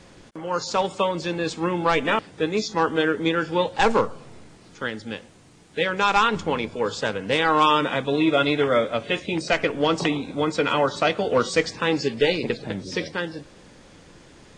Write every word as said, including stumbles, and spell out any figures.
More cell phones in this room right now than these smart meter meters will ever transmit. They are not on twenty-four seven. They are on, I believe, on either a, a fifteen second once a once an hour cycle or six times a day. It depends. Six times a day.